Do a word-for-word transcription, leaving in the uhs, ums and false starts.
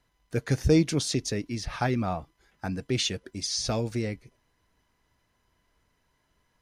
The cathedral city is Hamar and the bishop is Solveig.